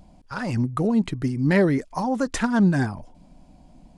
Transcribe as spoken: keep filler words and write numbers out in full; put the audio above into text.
I am going to be merry all the time now.